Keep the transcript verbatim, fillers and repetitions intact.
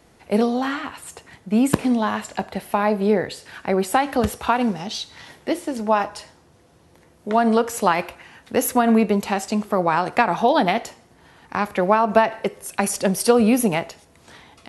It'll last. These can last up to five years. I recycle as potting mesh. This is what one looks like. This one we've been testing for a while. It got a hole in it after a while, but it's, I, I'm still using it.